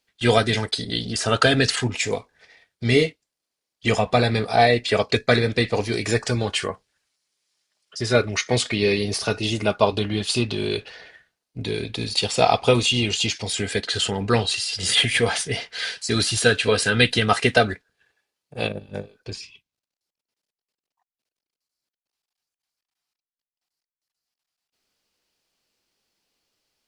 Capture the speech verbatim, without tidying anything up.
Il y aura des gens qui, ça va quand même être full, tu vois. Mais il y aura pas la même hype, il y aura peut-être pas les mêmes pay-per-view exactement, tu vois. C'est ça, donc je pense qu'il y a il y a une stratégie de la part de l'U F C de, de, de se dire ça. Après aussi, aussi, je pense que le fait que ce soit en blanc, si c'est l'issue, tu vois, c'est, c'est aussi ça, tu vois, c'est un mec qui est marketable. Euh, parce que-